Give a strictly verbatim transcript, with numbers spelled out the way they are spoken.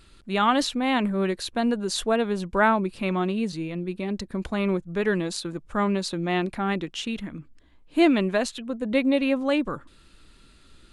The honest man who had expended the sweat of his brow became uneasy, and began to complain with bitterness of the proneness of mankind to cheat him, him invested with the dignity of labor.